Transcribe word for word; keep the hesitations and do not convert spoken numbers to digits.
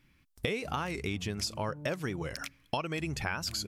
A I agents are everywhere, automating tasks,